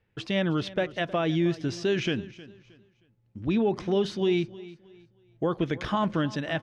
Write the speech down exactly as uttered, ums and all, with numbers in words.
understand and respect F I U's decision. We will closely work with the conference and F